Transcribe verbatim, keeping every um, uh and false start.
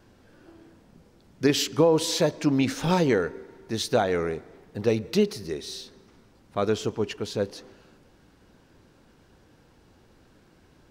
This ghost said to me, fire this diary, and I did this. Father Sopoćko said,